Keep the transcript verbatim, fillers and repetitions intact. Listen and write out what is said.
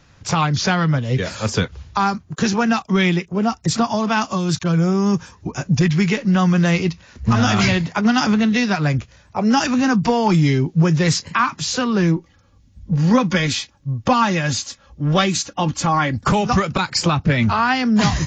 time ceremony. Yeah, that's it. Um, because we're not really, we're not. It's not all about us going. Oh, did we get nominated? No. I'm not even gonna. I'm not even gonna do that, Link. I'm not even gonna bore you with this absolute rubbish, biased waste of time. Corporate not, backslapping. I am not